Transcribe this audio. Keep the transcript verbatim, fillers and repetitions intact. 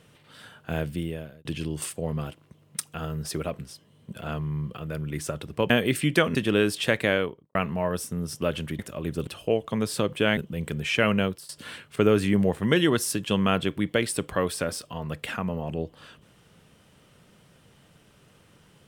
uh, via digital format and see what happens. Um, and then release that to the public. Now, if you don't know what digital is, check out Grant Morrison's legendary. I'll leave the talk on the subject, link in the show notes. For those of you more familiar with Sigil Magic, we base the process on the Gamma model.